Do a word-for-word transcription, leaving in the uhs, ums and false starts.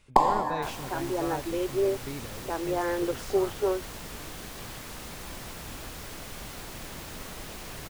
uh, cambian las leyes, cambian los cursos.